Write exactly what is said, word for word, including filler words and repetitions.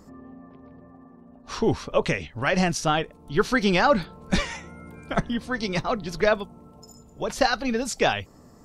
Whew, okay, right-hand side. You're freaking out? Are you freaking out? Just grab a... What's happening to this guy?